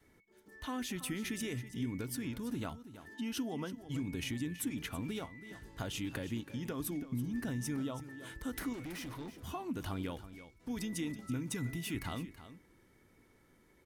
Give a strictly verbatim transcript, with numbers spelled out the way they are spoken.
它是全世界用的最多的药，也是我们用的时间最长的药。它是改变胰岛素敏感性的药，它特别适合胖的糖友，不仅仅能降低血糖，